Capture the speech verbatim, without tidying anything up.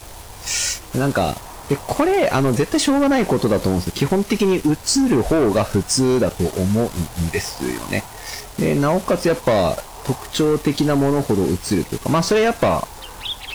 なんか、で、これ、あの、絶対しょうがないことだと思うんですよ。基本的に映る方が普通だと思うんですよね。で、なおかつやっぱ、特徴的なものほど映るというか、まあ、それやっぱ、